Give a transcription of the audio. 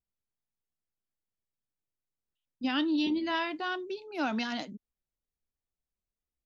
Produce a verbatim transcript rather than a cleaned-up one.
Yani yenilerden bilmiyorum. Yani